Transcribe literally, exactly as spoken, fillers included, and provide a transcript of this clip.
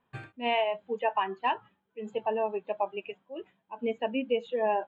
मैं पूजा Panchal, principle of Victor public school, अपने सभी